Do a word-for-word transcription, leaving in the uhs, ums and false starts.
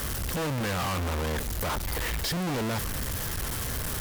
Onnea Anna-Reetta. Sinulle lähtee